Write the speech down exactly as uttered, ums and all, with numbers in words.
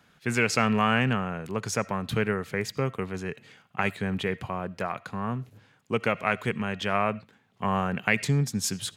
Visit us online. Uh, look us up on Twitter or Facebook, or visit I Q M J pod dot com. Look up I Quit My Job on iTunes and subscribe.